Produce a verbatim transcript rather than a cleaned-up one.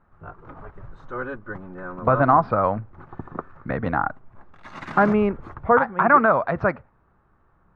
That looks like it started bringing down the But level. Then also, maybe not. I mean, part of I, me... I don't know. It's like,